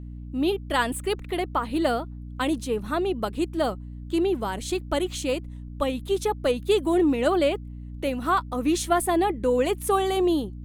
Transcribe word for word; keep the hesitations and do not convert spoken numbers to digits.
मी ट्रान्स्क्रिप्टकडे पाहिलं आणि जेव्हा मी बघितलं की मी वार्षिक परीक्षेत पैकीच्या पैकी गुण मिळवलेत तेव्हा अविश्वासानं डोळेच चोळले मी.